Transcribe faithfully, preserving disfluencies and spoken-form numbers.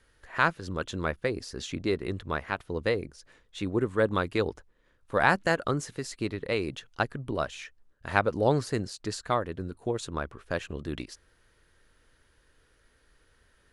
half as much in my face as she did into my hatful of eggs, she would have read my guilt, for at that unsophisticated age I could blush, a habit long since discarded in the course of my professional duties.